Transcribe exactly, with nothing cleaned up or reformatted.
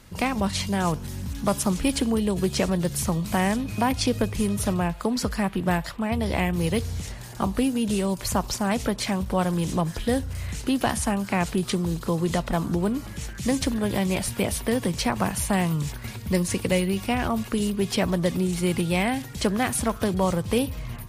ការបោះឆ្នោតបទសម្ភាសន៍ជាមួយលោកវិជ្ជបណ្ឌិតសុងតាមដែលជាប្រធានសមាគមសុខាភិបាលខ្មែរនៅអាមេរិកអំពីវីដេអូផ្សព្វផ្សាយប្រឆាំងព័ត៌មានបំភ្លើសពីវ៉ាក់សាំងការពារជំងឺ កូវីដ ដប់ប្រាំបួន និងជំរុញឲ្យអ្នកស្ទាក់ស្ទើរទៅចាក់វ៉ាក់សាំងនិងសេចក្តីរាយការណ៍អំពីវិជ្ជបណ្ឌិតនីហ្សេរីយ៉ាចំណាក់ស្រុកទៅបរទេស